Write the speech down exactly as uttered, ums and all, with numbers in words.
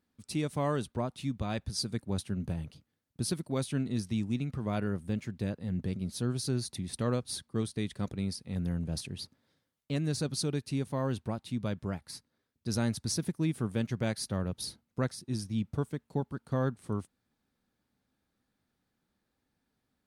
T F R is brought to you by Pacific Western Bank. Pacific Western is the leading provider of venture debt and banking services to startups, growth stage companies, and their investors. And this episode of T F R is brought to you by Brex. Designed specifically for venture-backed startups, Brex is the perfect corporate card for